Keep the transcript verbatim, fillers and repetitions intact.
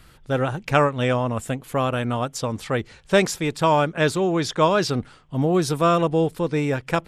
that are currently on, I think, Friday nights on three. Thanks for your time, as always, guys, and I'm always available for the uh, cup